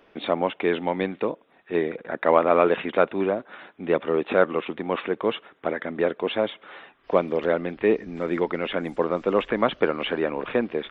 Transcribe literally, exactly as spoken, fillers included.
Pensamos que es momento, eh, acabada la legislatura, de aprovechar los últimos flecos para cambiar cosas cuando realmente, no digo que no sean importantes los temas, pero no serían urgentes.